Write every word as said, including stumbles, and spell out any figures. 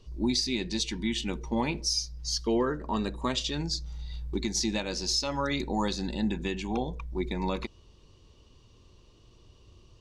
We see a distribution of points scored on the questions. We can see that as a summary or as an individual. We can look at